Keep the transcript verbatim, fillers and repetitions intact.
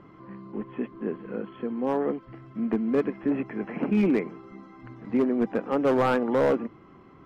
with Sister uh, Simora, in the metaphysics of healing, dealing with the underlying laws